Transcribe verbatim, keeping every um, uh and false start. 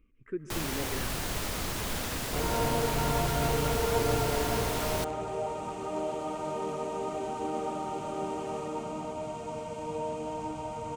He couldn't seem to make it out.